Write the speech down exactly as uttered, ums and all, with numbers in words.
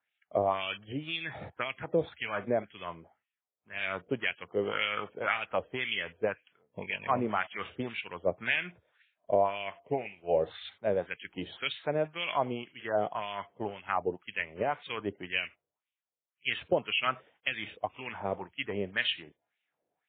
a Jean Tartatovsky, vagy nem tudom, tudjátok, által filmjegyzett igen, animációs igen. filmsorozat ment, a Clone Wars nevezetű kis szösszenetből, ami ugye a klónháborúk idején játszódik, ugye, és pontosan ez is a klónháborúk idején mesél.